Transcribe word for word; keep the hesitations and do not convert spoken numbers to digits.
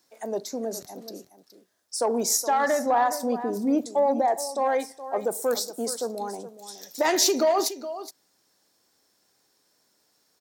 and the tomb is empty. So we started last week, we retold that story of the first Easter morning. Then she goes, she goes.